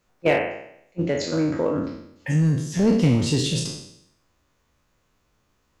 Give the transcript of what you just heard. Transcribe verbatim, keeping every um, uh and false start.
Yeah, I think that's really important. And the third thing was just, just